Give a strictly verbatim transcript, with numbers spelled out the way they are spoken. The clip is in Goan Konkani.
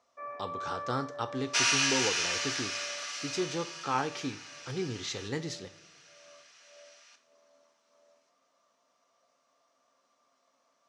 अपघातांत आपलें कुटुंब वगडायतकीच तिचें जग काळखी आनी निर्शेल्लें दिसलें.